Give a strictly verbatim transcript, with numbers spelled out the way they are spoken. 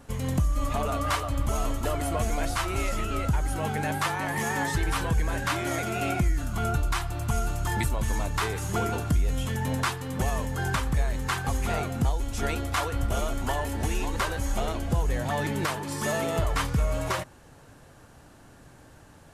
Hold up, whoa. Don't be smoking my shit, I be smoking that fire. She be smoking my dick, be smoking my dick, boy, little bitch. Whoa, okay, okay. More drink, throw it up, more weed, fill it up. Whoa there, ho, you know what's up.